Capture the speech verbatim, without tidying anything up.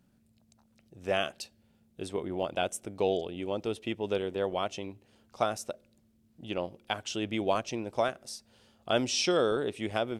That is what we want. That's the goal. You want those people that are there watching class to, you know, actually be watching the class. I'm sure if you have a,